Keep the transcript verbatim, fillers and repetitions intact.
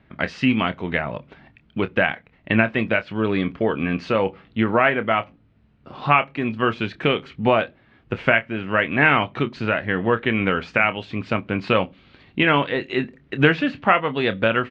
I see Michael Gallup with Dak, and I think that's really important. And so you're right about Hopkins versus Cooks, but the fact is right now Cooks is out here working, they're establishing something. So, you know, it, it there's just probably a better